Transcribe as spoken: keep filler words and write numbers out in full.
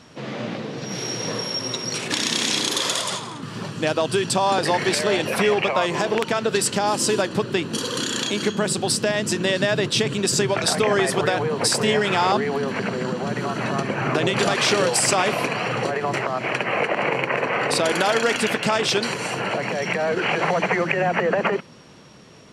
Now, they'll do tyres, obviously, and fuel, but they have a look under this car. See, they put the incompressible stands in there. Now they're checking to see what the story is with that steering arm. They need to make sure it's safe. So no rectification. Okay, go. Just watch fuel. Get out there. That's it.